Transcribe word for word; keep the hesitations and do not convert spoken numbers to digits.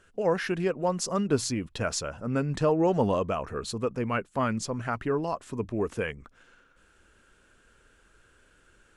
Or should he at once undeceive Tessa and then tell Romola about her so that they might find some happier lot for the poor thing?